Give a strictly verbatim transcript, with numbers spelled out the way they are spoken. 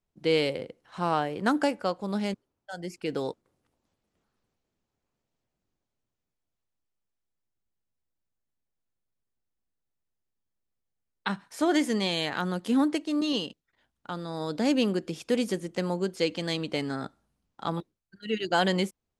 で、はい。何回かこの辺なんですけど、あ、そうですね。あの、基本的に、あの、ダイビングって一人じゃ絶対潜っちゃいけないみたいな、あ、まルールがあるんです。